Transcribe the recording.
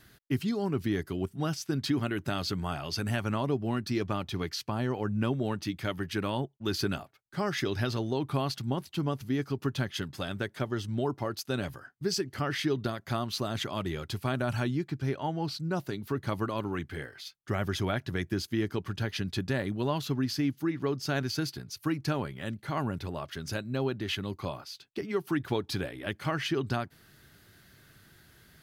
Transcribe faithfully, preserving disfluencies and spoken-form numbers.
If you own a vehicle with less than two hundred thousand miles and have an auto warranty about to expire or no warranty coverage at all, listen up. CarShield has a low-cost month-to-month vehicle protection plan that covers more parts than ever. Visit carshield.com slash audio to find out how you could pay almost nothing for covered auto repairs. Drivers who activate this vehicle protection today will also receive free roadside assistance, free towing, and car rental options at no additional cost. Get your free quote today at carshield dot com.